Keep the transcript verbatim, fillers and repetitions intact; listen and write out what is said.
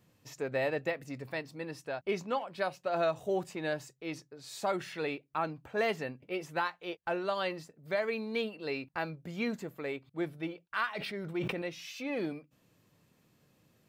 There, the Deputy Defence Minister, is not just that her haughtiness is socially unpleasant, it's that it aligns very neatly and beautifully with the attitude we can assume